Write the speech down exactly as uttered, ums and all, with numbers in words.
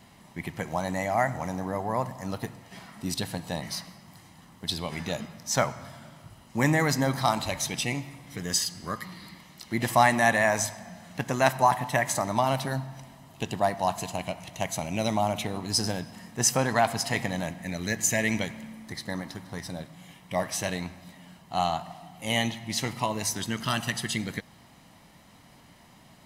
We could put one in A R, one in the real world, and look at these different things, which is what we did. So when there was no context switching for this work, we defined that as put the left block of text on a monitor, put the right blocks of text on another monitor. This, is in a, this photograph was taken in a, in a lit setting, but the experiment took place in a dark setting. Uh, and we sort of call this, there's no context switching because